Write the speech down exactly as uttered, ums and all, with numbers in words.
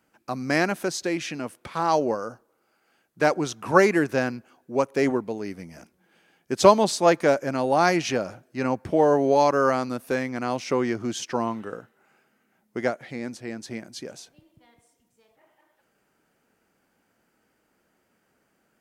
a manifestation of power that was greater than what they were believing in. It's almost like a, an Elijah, you know, pour water on the thing and I'll show you who's stronger. We got hands, hands, hands, yes.